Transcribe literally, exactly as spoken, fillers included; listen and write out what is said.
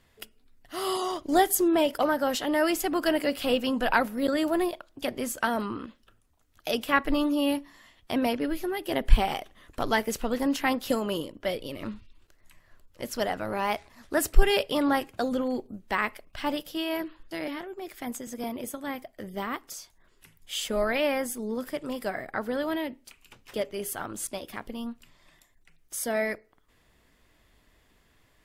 Let's make, oh my gosh, I know we said we're going to go caving, but I really want to get this um egg happening here, and maybe we can like get a pet, but like it's probably going to try and kill me, but you know, it's whatever, right? Let's put it in like a little back paddock here. So how do we make fences again? Is it like that? Sure is. Look at me go. I really want to get this um snake happening. So